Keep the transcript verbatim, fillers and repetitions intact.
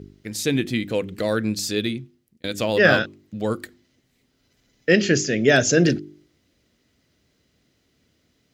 I can send it to you, called Garden City, and it's all yeah. about work. Interesting. Yeah, send it.